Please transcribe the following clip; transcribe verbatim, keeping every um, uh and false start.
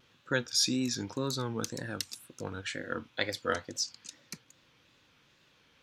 parentheses and close them. I think I have one extra, or I guess brackets.